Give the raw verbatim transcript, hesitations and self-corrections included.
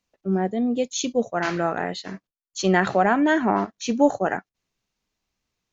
اومده میگه چی بخورم لاغر شم؟ چی نخورم نه ها، چی بخورم؟